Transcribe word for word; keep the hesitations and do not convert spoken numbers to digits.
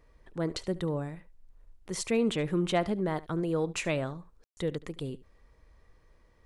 went to the door. The stranger whom Jed had met on the old trail stood at the gate.